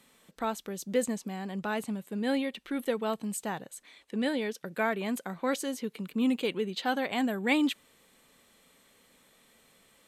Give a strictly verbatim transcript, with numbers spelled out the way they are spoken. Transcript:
a prosperous businessman and buys him a familiar to prove their wealth and status. Familiars, or guardians, are horses who can communicate with each other and their range